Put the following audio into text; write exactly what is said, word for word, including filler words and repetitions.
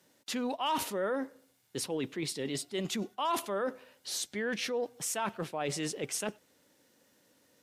to offer, this holy priesthood, is then to offer spiritual sacrifices accepted.